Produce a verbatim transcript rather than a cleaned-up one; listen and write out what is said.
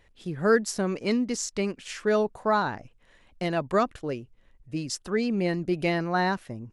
He heard some indistinct shrill cry, and abruptly these three men began laughing.